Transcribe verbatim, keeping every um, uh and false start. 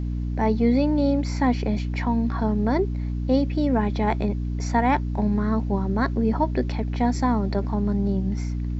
By using names such as Chong Heman, A P Rajah, and Syed Omar Mohamed, we hope to capture some of the common names.